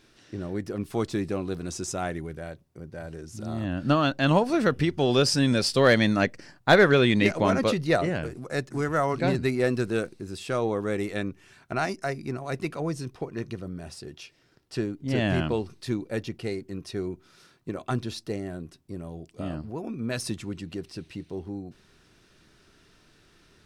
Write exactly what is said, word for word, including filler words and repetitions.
you know, we unfortunately don't live in a society where that where that is. Um, yeah. No, and hopefully for people listening to this story, I mean, like, I have a really unique yeah, one. Why don't but, you, yeah, yeah. At, we're out near the end of the the show already, and and I, I you know, I think always important to give a message to, to yeah. people to educate and to, you know, understand. You know, uh, yeah. what message would you give to people who